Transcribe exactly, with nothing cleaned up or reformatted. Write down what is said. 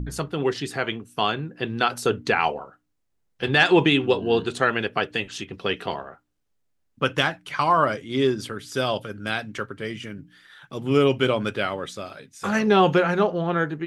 something where she's having fun and not so dour. And that will be what will determine if I think she can play Kara. But that Kara is herself, and that interpretation a little bit on the dour side. So. I know, but I don't want her to be.